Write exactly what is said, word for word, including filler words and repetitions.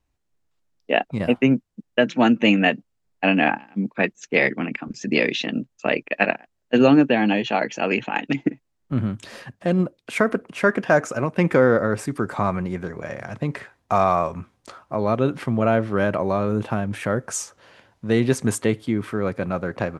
Yeah. Yeah. I think that's one thing that, I don't know, I'm quite scared when it comes to the ocean. It's like, I don't, as long as there are no sharks, I'll be fine. hmm And shark shark attacks, I don't think are are super common either way. I think um a lot of from what I've read, a lot of the time sharks they just mistake you for like another type